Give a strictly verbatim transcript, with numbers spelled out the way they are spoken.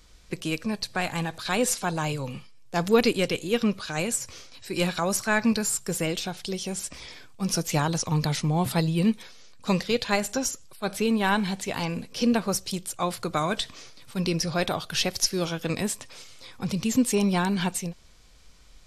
begegnet bei einer Preisverleihung. Da wurde ihr der Ehrenpreis für ihr herausragendes gesellschaftliches und soziales Engagement verliehen. Konkret heißt es, vor zehn Jahren hat sie ein Kinderhospiz aufgebaut, von dem sie heute auch Geschäftsführerin ist. Und in diesen zehn Jahren hat sie